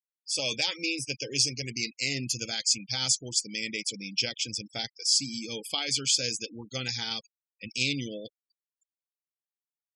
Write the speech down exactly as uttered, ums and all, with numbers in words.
So that means that there isn't going to be an end to the vaccine passports, the mandates, or the injections. In fact, the C E O of Pfizer says that we're going to have an annual